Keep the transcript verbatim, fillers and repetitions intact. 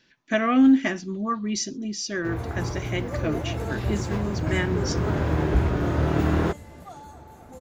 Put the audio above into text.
Perron has more recently served as the head coach for Israel's men's